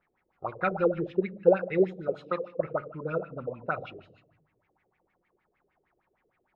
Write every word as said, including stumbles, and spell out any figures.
La cap del districte és l'aspecte prefectural de Montargis.